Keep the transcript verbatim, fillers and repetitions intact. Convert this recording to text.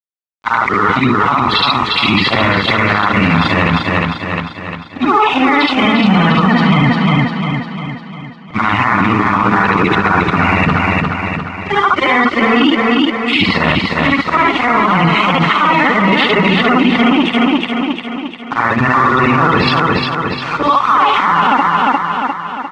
After a few humps, humps, she stares, stares at me and says, says, says, says, your hair is getting a little my hand moved automatically to the back of my head, my head, my head. Up there, silly, she said, she said, it's quite Caroline head higher than it should be for me. I've never really noticed, noticed, noticed. Well, I have.